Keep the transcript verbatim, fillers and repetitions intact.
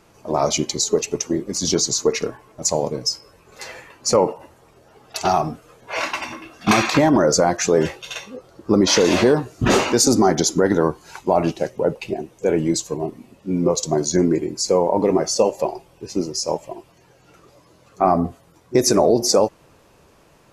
allows you to switch between. This is just a switcher. That's all it is. So um, my camera is actually, let me show you here. This is my just regular Logitech webcam that I use for my, most of my Zoom meetings. So I'll go to my cell phone. This is a cell phone. Um, it's an old cell phone.